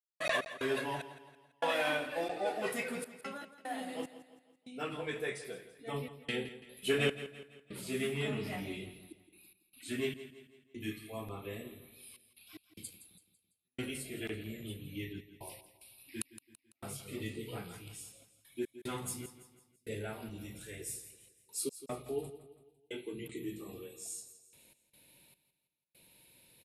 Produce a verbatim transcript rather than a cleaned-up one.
Sérieusement. Euh, on on, on t'écoute. Dans le premier texte. Donc, je n'ai j'ai les miens oubliés. Je n'ai de toi, ma belle. Je risque la vie oubliée de toi. De t'inspirer de tes caprices. De tes gentils, tes larmes de détresse. Sous ma peau, n'est connu que de tendresse.